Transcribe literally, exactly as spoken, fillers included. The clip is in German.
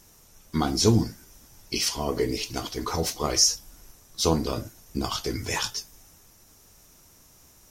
Mein Sohn, ich frage nicht nach dem Kaufpreis, sondern nach dem Wert.